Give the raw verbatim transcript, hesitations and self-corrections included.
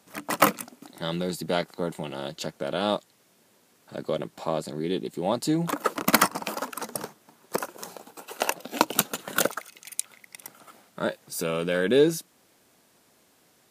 Um, there's the back card if you want to check that out. Uh, go ahead and pause and read it if you want to. Alright, so there it is.